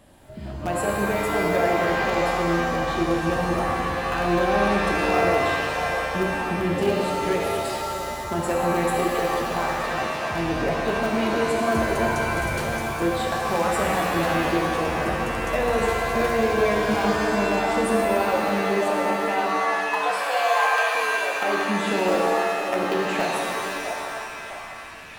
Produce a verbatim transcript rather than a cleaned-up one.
My second grade was very, very close to me when she was younger. I learned to college. We, we did drift. My second grade did drift apart. I neglected her maybe as one of it, which of course I had been doing good for her. It was really weird not knowing that she doesn't go out and do something like that. I just feel like I can show an interest